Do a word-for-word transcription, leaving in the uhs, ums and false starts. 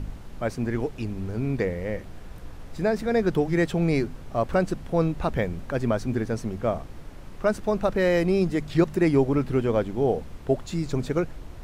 말씀드리고 있는데, 지난 시간에 그 독일의 총리 어, 프란츠 폰 파펜까지 말씀드렸지 않습니까? 프란츠 폰 파펜이 이제 기업들의 요구를 들어줘 가지고 복지 정책을